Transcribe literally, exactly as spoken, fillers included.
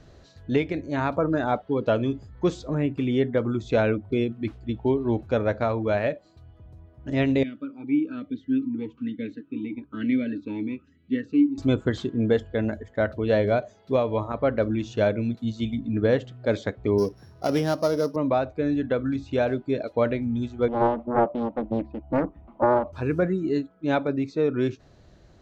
लेकिन यहाँ पर मैं आपको बता दूँ कुछ समय के लिए डब्ल्यू सी आर के बिक्री को रोक कर रखा हुआ है एंड यहाँ पर अभी आप इसमें इन्वेस्ट नहीं कर सकते, लेकिन आने वाले समय में जैसे ही इसमें फिर से इन्वेस्ट करना स्टार्ट हो जाएगा तो आप वहाँ पर डब्ल्यू सी आर में इजीली इन्वेस्ट कर सकते हो। अब यहाँ पर अगर अपन बात करें जो डब्ल्यू सी आर के अकॉर्डिंग न्यूज़ वगैरह आप यहाँ पर देख सकते हो, फरवरी यहाँ पर देख सकते